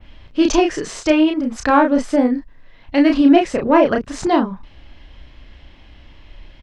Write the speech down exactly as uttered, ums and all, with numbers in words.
He takes it stained and scarred with sin, and then he makes it white like the snow.